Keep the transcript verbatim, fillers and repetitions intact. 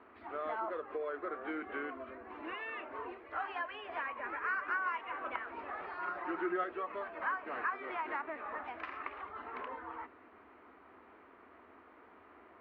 No, no. We got a boy. We got a dude, dude. Mm. Oh, yeah, we need the eyedropper. I'll, I'll eyedrop it down. You'll do the eyedropper? I'll, I'll do the eyedropper. Okay.